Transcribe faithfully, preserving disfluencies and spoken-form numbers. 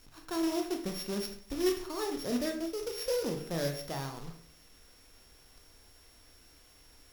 I've gone over this list three times and there isn't a single Ferris down.